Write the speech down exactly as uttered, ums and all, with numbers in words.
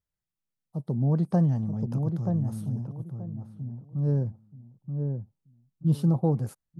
あと、モーリタニアにも行ったことありますね。ええ、ええ、西の方です。